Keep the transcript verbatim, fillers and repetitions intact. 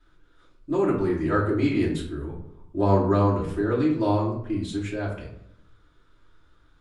Notably, the Archimedean screw wound round a fairly long piece of shafting.